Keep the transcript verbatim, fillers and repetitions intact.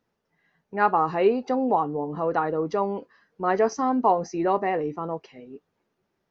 亞爸喺中環皇后大道中買左三磅士多啤梨返屋企